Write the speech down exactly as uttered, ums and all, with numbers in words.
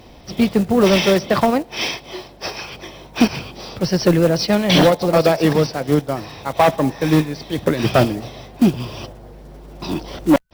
espíritu impuro dentro de este joven. Proceso de liberación. En What other evils have you done apart from killing these people in the family?